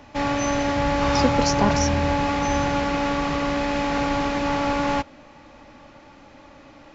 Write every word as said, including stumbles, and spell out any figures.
суперстарс.